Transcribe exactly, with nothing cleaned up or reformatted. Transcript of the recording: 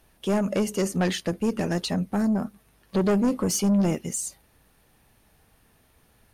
Kiam estis malŝtopita la ĉampano, Ludoviko sin levis.